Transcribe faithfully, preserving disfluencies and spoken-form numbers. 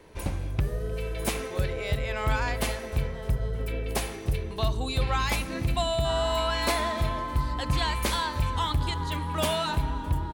Put it in writing, but who you writing for?